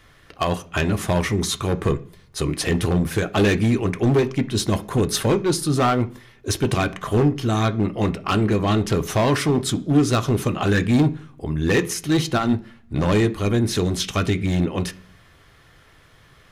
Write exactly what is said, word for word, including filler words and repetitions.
Auch eine Forschungsgruppe. Zum Zentrum für Allergie und Umwelt gibt es noch kurz Folgendes zu sagen. Es betreibt Grundlagen- und angewandte Forschung zu Ursachen von Allergien, um letztlich dann neue Präventionsstrategien und